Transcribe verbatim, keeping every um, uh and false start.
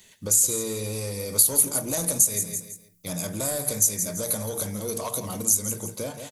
بس بس هو في قبلها كان سايبنا. يعني قبلها كان سايبنا، قبلها كان هو كان ناوي يتعاقد مع نادي الزمالك وبتاع.